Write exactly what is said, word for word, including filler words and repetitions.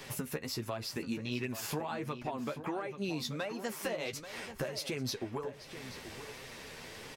health and fitness advice that you need and thrive upon. But great news, May the third, that's James Will.